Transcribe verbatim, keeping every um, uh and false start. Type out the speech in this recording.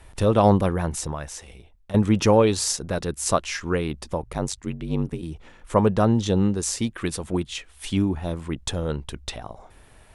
Till down thy ransom, I say, and rejoice that at such rate thou canst redeem thee from a dungeon the secrets of which few have returned to tell.